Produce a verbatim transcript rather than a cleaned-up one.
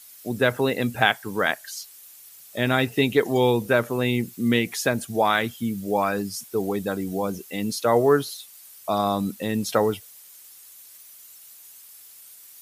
will definitely impact Rex. And I think it will definitely make sense why he was the way that he was in Star Wars. Um, in Star Wars